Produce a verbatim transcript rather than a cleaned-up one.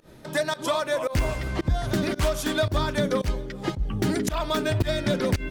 Then I draw it up. Because she love it up. Come on and then it up.